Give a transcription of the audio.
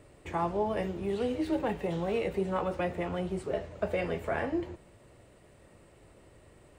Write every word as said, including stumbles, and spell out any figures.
travel, and usually he's with my family. If he's not with my family, he's with a family friend.